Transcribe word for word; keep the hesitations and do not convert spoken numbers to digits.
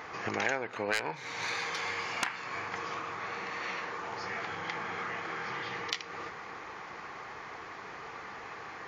And my other coil